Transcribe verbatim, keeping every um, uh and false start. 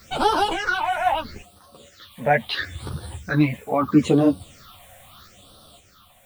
but আমি ওর পিছনে